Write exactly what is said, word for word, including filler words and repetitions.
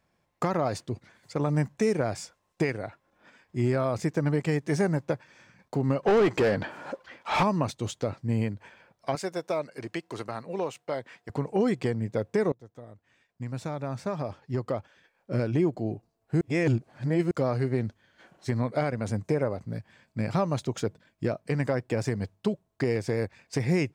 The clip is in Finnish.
karaistu sellainen teräs terä. Ja sitten ne kehitti sen, että kun me oikein hammastusta niin asetetaan, eli pikkusen vähän ulospäin, ja kun oikein niitä terotetaan, niin me saadaan saha, joka liukuu hyvin, niivikaa hyvin. Siinä on äärimmäisen terävät ne, ne hammastukset, ja ennen kaikkea se me tukkee, se, se heittää.